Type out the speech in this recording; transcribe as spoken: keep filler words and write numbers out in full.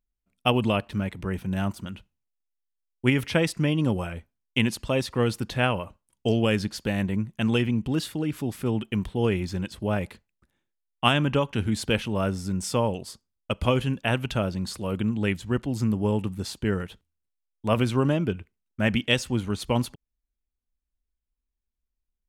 I would like to make a brief announcement. We have chased meaning away. In its place grows the tower, always expanding and leaving blissfully fulfilled employees in its wake. I am a doctor who specialises in souls. A potent advertising slogan leaves ripples in the world of the spirit. Love is remembered. Maybe S was responsible